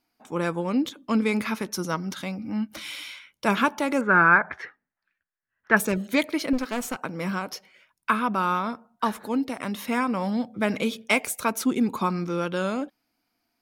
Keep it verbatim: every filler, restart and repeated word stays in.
wo der wohnt, und wir einen Kaffee zusammen trinken, da hat der gesagt, dass er wirklich Interesse an mir hat, aber aufgrund der Entfernung, wenn ich extra zu ihm kommen würde,